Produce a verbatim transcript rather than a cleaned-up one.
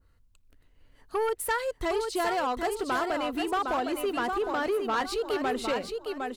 હું ઉત્સાહિત થઈશ જ્યારે ઓગસ્ટમાં મને વીમા પોલિસીમાંથી મારી વાર્ષિકી મળશે.